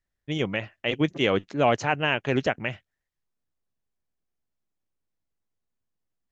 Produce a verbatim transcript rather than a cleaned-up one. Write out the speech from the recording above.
นี่อยู่ไหมไอ้ก๋วยเตี๋ยวรอชาติหน้าเคยรู้จักไหม